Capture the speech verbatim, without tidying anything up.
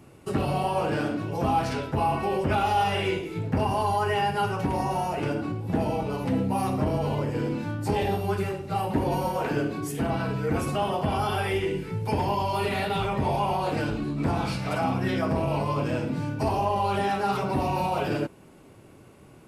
Полем плачет попугай, поле над полем, Богом упокоен, будет доволен, взгляд раздолбай. Поле награболен, наш корабль голен, поле награболен.